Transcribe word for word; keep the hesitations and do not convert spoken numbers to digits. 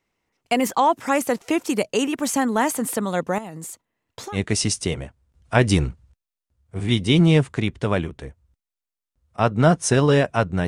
And is all priced at fifty to eighty percent less than similar brands. Экосистеме. один. Введение в криптовалюты. одна целая одна